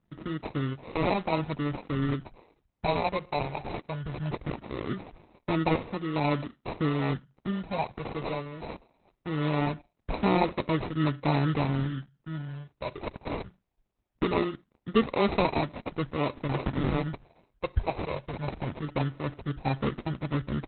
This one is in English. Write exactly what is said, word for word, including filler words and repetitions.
Quickly, all I had received a lot of asks from business people, and this had led to impact decisions or paths that I shouldn't have gone down. You know, this also adds to the thought that the pressure business sponsors them for to topics and everything